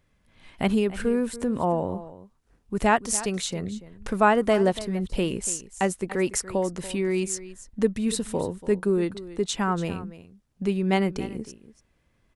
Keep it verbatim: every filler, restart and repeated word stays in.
And he approved them all, without distinction, provided they left him in peace, as the Greeks called the Furies, the beautiful, the good, the charming, the Eumenides.